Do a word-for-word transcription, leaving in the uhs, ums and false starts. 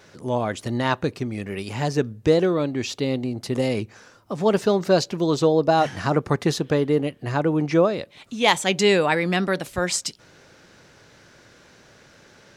large, the Napa community, has a better understanding today of what a film festival is all about and how to participate in it and how to enjoy it. Yes, I do. I remember the first